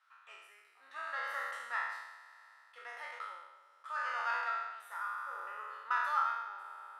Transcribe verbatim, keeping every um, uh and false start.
exit ndunda disemthu match ke betha dikgo tlo e lo ga re ka buisa a kgole lo matso a no